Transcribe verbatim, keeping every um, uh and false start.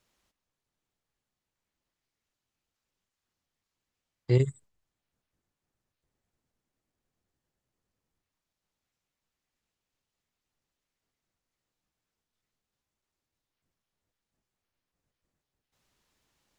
え、